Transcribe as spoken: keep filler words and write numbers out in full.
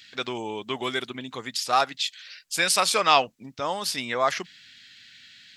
do, do goleiro do Milinković-Savić, sensacional. Então, assim, eu acho